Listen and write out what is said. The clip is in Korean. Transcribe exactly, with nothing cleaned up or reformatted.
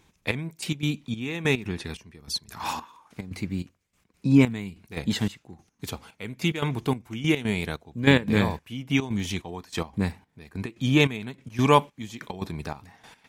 엠티비 이엠에이를 제가 준비해봤습니다. 아, 엠티비 이엠에이 네. 이천십구. 그렇죠. 엠티비 하면 보통 브이엠에이라고 부르는데요. 네, 네. 비디오 뮤직 어워드죠. 네. 네. 근데 이엠에이는 유럽 뮤직 어워드입니다. 네.